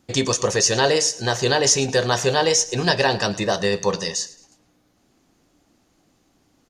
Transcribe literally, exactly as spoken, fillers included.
Equipos profesionales, nacionales e internacionales en una gran cantidad de deportes.